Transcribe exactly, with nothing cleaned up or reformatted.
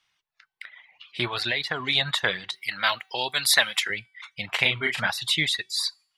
He was later reinterred in Mount Auburn Cemetery in Cambridge, Massachusetts.